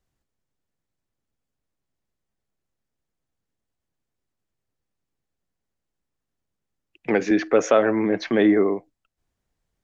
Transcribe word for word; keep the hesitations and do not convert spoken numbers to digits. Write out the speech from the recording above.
Mas diz que passavas momentos meio,